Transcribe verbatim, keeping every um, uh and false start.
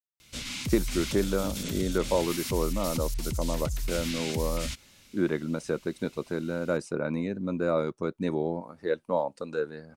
tilfluer til i løpet av alle disse årene er at det kan ha vært noe uregelmessigheter knyttet til reiseregninger, men det er jo på et nivå helt noe annet enn det vi